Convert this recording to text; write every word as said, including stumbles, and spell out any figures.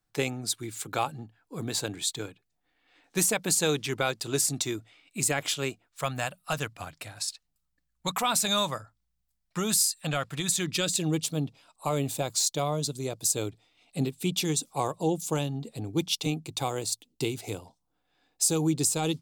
things we've forgotten or misunderstood. This episode you're about to listen to is actually from that other podcast. We're crossing over. Bruce and our producer, Justin Richmond, are in fact stars of the episode, and it features our old friend and Witch Taint guitarist, Dave Hill. So we decided